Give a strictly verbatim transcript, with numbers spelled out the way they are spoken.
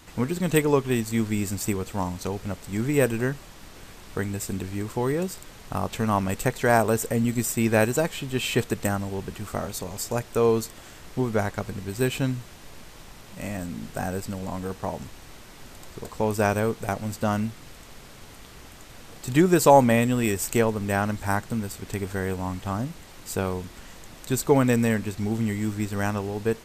And we're just going to take a look at these U Vs and see what's wrong. So open up the U V editor, bring this into view for you. I'll turn on my texture atlas, and you can see that it's actually just shifted down a little bit too far. So I'll select those, move it back up into position, and that is no longer a problem. So we'll close that out. That one's done. To do this all manually, to scale them down and pack them, this would take a very long time. So just going in there and just moving your U Vs around a little bit